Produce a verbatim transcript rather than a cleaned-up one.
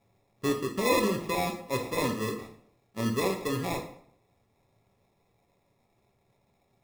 who prepared himself a soldier and dressed in hat.